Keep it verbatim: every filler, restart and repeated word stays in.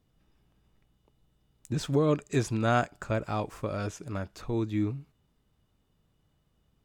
This world is not cut out for us, and I told you